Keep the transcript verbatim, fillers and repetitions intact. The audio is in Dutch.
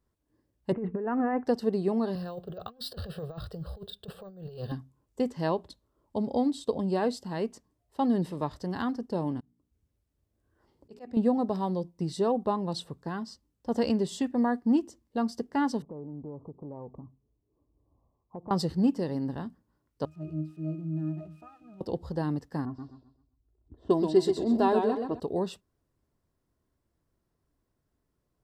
Het is belangrijk dat we de jongeren helpen de angstige verwachting goed te formuleren. Dit helpt om ons de onjuistheid van hun verwachtingen aan te tonen. Ik heb een jongen behandeld die zo bang was voor kaas dat hij in de supermarkt niet langs de kaasafdeling door kon lopen. Hij kan zich niet herinneren dat hij in het verleden nare ervaringen had opgedaan met kaas. Soms is het onduidelijk wat de oorsprong